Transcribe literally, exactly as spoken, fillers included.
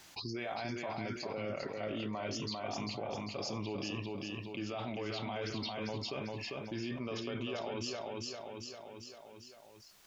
sehr einfach mit äh, K I meistens beantworten. Das sind so die, so die, die Sachen, wo ich meistens benutze. Wie sieht denn das bei dir aus?